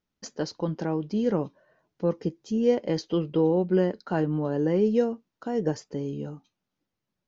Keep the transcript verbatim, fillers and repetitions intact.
Estas kontraŭdiro, por ke tie estus duoble kaj muelejo kaj gastejo.